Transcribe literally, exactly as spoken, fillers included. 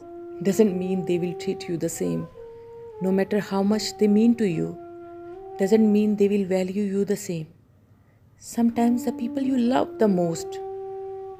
doesn't mean they will treat you the same. No matter how much they mean to you, doesn't mean they will value you the same. Sometimes the people you love the most